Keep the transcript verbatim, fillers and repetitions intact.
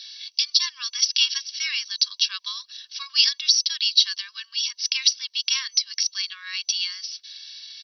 In general, this gave us very little trouble, for we understood each other when we had scarcely began to explain our ideas.